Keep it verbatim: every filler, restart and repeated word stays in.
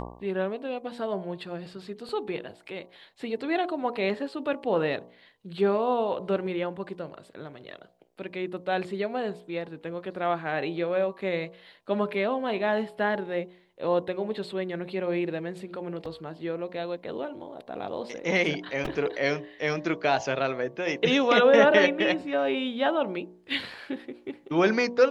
Y realmente me ha pasado mucho eso. Si tú supieras que si yo tuviera como que ese superpoder, yo dormiría un poquito más en la mañana. Porque total, si yo me despierto y tengo que trabajar y yo veo que como que, oh my God, es tarde o tengo mucho sueño, no quiero ir, deme en cinco minutos más, yo lo que hago es que duermo hasta las doce. O sea, Ey, es un, tru- es un, es un trucazo realmente, y ¿oíste? vuelvo y lo reinicio y ya dormí. Duerme todo